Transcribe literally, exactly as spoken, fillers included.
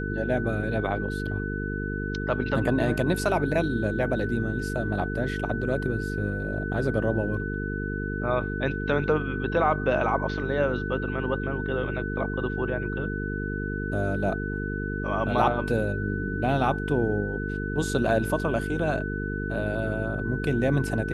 هي لعبة لعبة حلوة الصراحة. طب انت انا كان كان نفسي العب اللي هي اللعبة القديمة، لسه ما لعبتهاش لحد دلوقتي، بس آه، عايز اجربها برضه. اه انت طب انت بتلعب العاب اصلا اللي هي سبايدر مان وباتمان وكده، بما انك بتلعب كود اوف وور يعني وكده؟ آه لا. انا اما لعبت اللي انا لعبته. بص ال- الفترة الأخيرة، آه ممكن اللي هي من سنتين